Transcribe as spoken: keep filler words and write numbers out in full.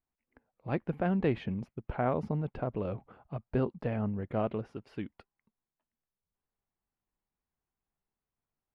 Like the foundations, the piles on the tableau are built down regardless of suit.